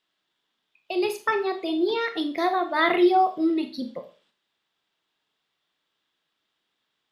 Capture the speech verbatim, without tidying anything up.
El España tenía en cada barrio un equipo.